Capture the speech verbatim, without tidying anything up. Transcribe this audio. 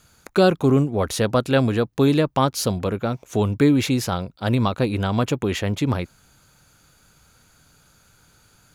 उपकार करून व्हॉट्सऍपांतल्या म्हज्या पयल्या पांच संपर्कांक फोनपेविशीं सांग आनी म्हाका इनामाच्या पयशांची म्हायती दी.